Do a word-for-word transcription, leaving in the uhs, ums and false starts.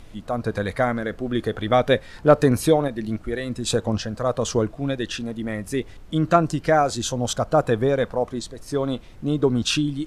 di tante telecamere pubbliche e private, l'attenzione degli inquirenti si è concentrata su alcune decine di mezzi. In tanti casi sono scattate vere e proprie ispezioni nei domicili